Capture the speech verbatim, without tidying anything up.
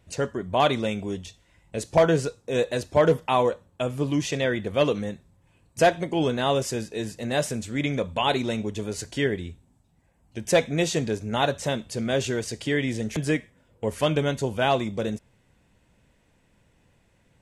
interpret body language as part of, uh, as part of our evolutionary development, technical analysis is in essence reading the body language of a security. The technician does not attempt to measure a security's intrinsic or fundamental value, but in